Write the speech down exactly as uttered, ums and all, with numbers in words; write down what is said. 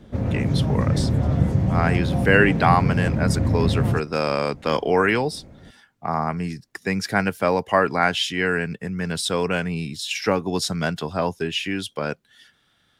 games for us. Uh, he was very dominant as a closer for the the Orioles. Um, he things kind of fell apart last year in, in Minnesota, and he struggled with some mental health issues. But